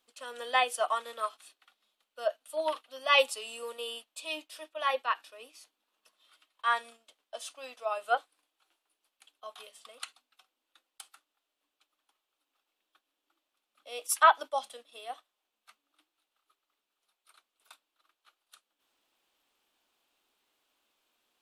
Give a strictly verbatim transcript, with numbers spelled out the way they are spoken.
will turn the laser on and off. But for the laser you will need two triple A batteries and a screwdriver, obviously. It's at the bottom here.